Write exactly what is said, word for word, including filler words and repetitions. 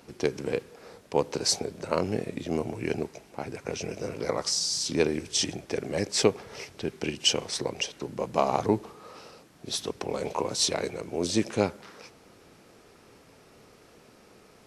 Te dve potresne drame imamo jednu, hajde da kažem, jedan relaksirajući intermeco, to je priča o Slomčetu Babaru, isto Polenkova sjajna muzika.